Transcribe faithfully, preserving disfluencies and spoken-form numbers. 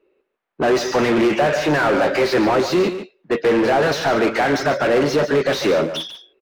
La disponibilitat final d'aquest emoji dependrà dels fabricants d'aparells i aplicacions.